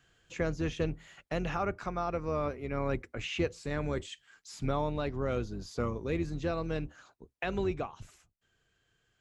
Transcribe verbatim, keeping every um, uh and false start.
transition and how to come out of a, you know, like a shit sandwich smelling like roses. So ladies and gentlemen, Emily Goff.